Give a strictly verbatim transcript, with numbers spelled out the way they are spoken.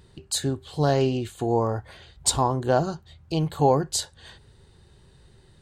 to play for Tonga in court.